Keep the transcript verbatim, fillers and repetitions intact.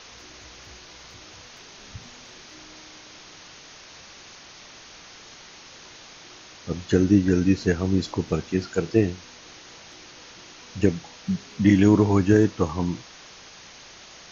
अब जल्दी जल्दी से हम इसको परचेज करते हैं। जब डिलीवर हो जाए तो हम